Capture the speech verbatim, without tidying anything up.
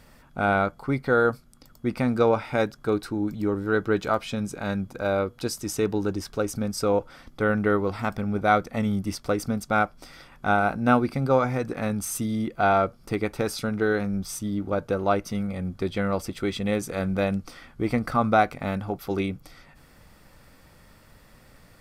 uh, quicker, we can go ahead, go to your VibraBridge options and uh, just disable the displacement, so the render will happen without any displacements map. Uh, now we can go ahead and see, uh, take a test render and see what the lighting and the general situation is, and then we can come back and hopefully